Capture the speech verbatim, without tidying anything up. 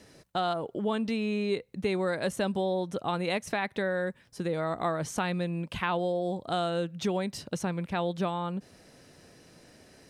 Uh, one D, they were assembled on the X Factor, so they are, are a Simon Cowell uh, joint, a Simon Cowell John.